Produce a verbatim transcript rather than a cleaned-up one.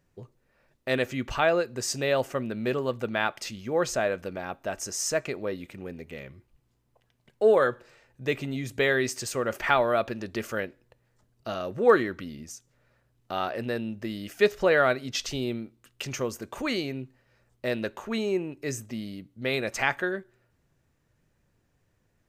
And if you pilot the snail from the middle of the map to your side of the map, that's the second way you can win the game. Or they can use berries to sort of power up into different uh, warrior bees. Uh, and then the fifth player on each team controls the queen, and the queen is the main attacker.